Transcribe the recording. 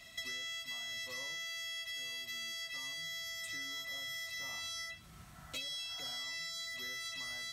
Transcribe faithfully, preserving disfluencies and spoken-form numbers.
with my bow till we come to a stop. Down with my